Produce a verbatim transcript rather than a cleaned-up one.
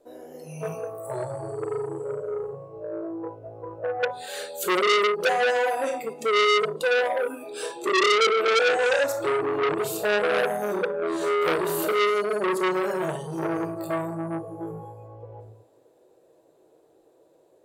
Through the dark, through the dark, through the through the fire, but it feels like home.